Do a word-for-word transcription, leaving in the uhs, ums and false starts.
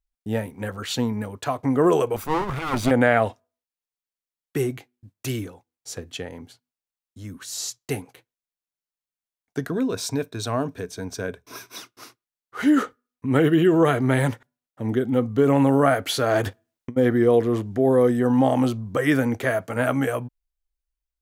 You ain't never seen no talking gorilla before, has you now? Big deal, said James. You stink. The gorilla sniffed his armpits and said, Whew, maybe you're right, man. I'm getting a bit on the ripe side. Maybe I'll just borrow your mama's bathing cap and have me a